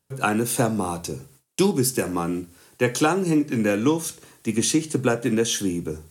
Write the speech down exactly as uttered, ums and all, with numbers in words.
eine Fermate. Du bist der Mann. Der Klang hängt in der Luft, die Geschichte bleibt in der Schwebe.